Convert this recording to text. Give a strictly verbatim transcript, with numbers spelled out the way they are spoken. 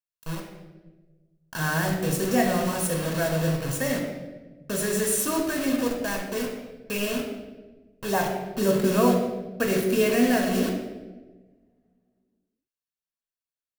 Ah, entonces ya no vamos a hacer lo raro del paseo. Entonces es súper importante que la, lo que uno prefiere en la vida